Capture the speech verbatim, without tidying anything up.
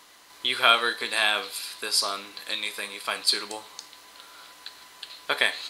You, however, could have this on anything you find suitable. Okay,